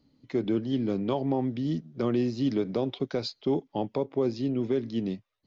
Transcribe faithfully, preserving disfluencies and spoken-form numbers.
De l'île Normanby dans les îles d'Entrecasteaux en Papouasie-Nouvelle-Guinée.